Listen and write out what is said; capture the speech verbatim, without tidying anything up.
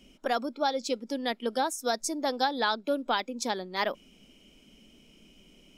ప్రభుత్వాలు చెబుతున్నట్లుగా స్వచ్ఛందంగా లాక్డౌన్ పాటించాలన్నారు.